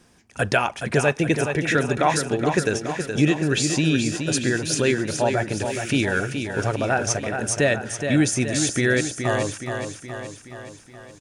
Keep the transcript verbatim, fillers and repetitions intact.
adopt, because I think it's a picture of the gospel. Look at this. You didn't receive a spirit of slavery to fall back into fear. We'll talk about that in a second. Instead, you received the spirit of